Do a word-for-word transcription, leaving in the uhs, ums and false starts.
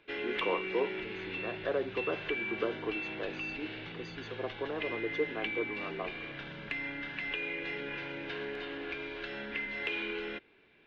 Il corpo, infine, era ricoperto di tubercoli spessi che si sovrapponevano leggermente ad uno all'altro.